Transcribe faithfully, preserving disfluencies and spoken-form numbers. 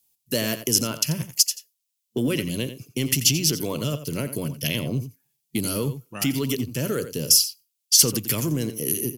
that is not taxed. Well, wait a minute. M P Gs are going up. They're not going down. You know, right. People are getting better at this. So the government